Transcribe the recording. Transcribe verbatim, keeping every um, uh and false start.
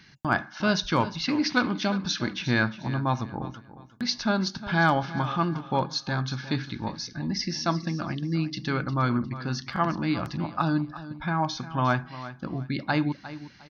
Right, first job. You see this little jumper switch here on the motherboard? This turns the power from one hundred watts down to fifty watts, and this is something that I need to do at the moment because currently I do not own a power supply that will be able